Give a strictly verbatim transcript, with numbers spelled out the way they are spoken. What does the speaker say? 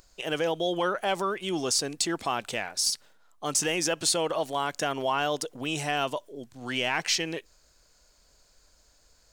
and available wherever you listen to your podcasts. On today's episode of Locked On Wild, we have reaction